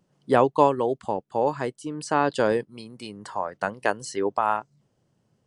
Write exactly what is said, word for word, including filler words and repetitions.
有個老婆婆喺尖沙咀緬甸台等緊小巴